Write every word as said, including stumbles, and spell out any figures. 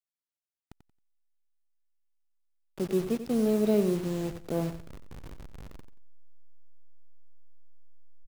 Победитель на Евровидении кто?